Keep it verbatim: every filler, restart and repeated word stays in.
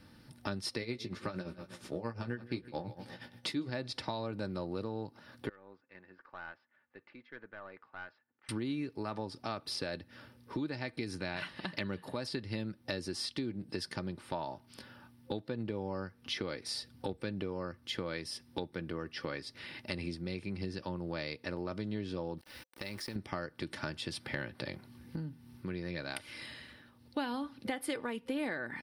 On stage in front of four hundred people, two heads taller than the little girls in his class, the teacher of the ballet class three levels up said, "Who the heck is that?" and requested him as a student this coming fall. Open door choice, open door choice, open door choice. And he's making his own way at eleven years old, thanks in part to conscious parenting. Hmm. What do you think of that? Well, that's it right there.